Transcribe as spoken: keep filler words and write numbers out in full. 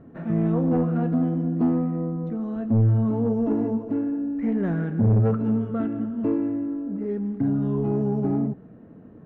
Theo hắt cho nhau thế là nước mắt đêm thâu.